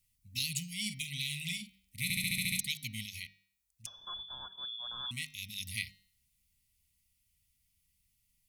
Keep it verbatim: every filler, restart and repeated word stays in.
बाजुई बंगलांगली रेत का कबीला है में आबाद है।